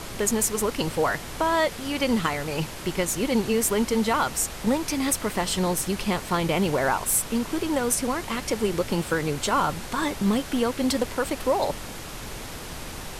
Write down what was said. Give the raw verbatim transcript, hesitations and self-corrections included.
business was looking for. But you didn't hire me because you didn't use LinkedIn Jobs. LinkedIn has professionals you can't find anywhere else, including those who aren't actively looking for a new job, but might be open to the perfect role.